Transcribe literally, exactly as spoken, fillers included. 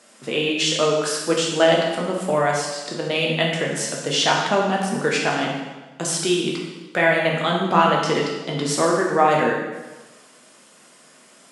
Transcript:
of aged oaks which led from the forest to the main entrance of the Chateau Metzengerstein, a steed bearing an unbonneted and disordered rider